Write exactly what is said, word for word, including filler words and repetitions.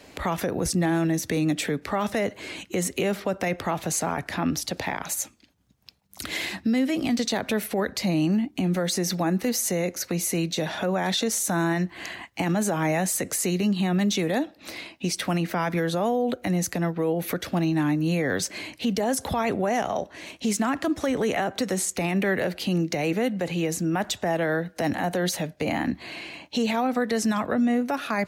prophet was known as being a true prophet is if what they prophesy comes to pass. Moving into chapter fourteen, in verses one through six, we see Jehoash's son, Amaziah, succeeding him in Judah. He's twenty-five years old and is going to rule for twenty-nine years. He does quite well. He's not completely up to the standard of King David, but he is much better than others have been. He, however, does not remove the high